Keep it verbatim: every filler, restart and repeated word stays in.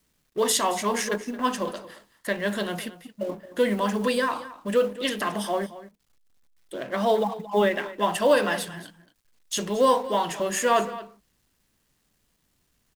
我小时候是乒乓球的，感觉可能乒乓球跟羽毛球不一样，我就一直打不好。对，然后网球我也打，网球我也蛮喜欢的，只不过网球需要